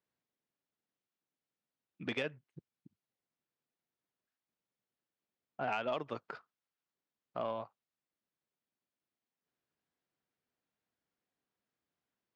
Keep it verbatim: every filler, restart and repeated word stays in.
بجد؟ على ارضك. اه.